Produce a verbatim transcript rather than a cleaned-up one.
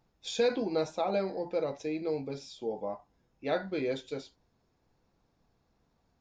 "Wszedł na salę operacyjną bez słowa, jakby jeszcze